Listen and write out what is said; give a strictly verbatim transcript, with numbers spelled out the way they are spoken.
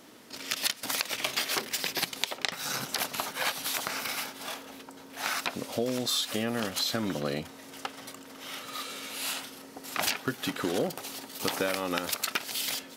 The whole scanner assembly. Pretty cool. Put that on a